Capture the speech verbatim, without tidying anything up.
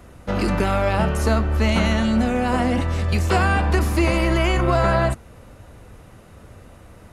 You got wrapped up in the ride. You thought the feeling was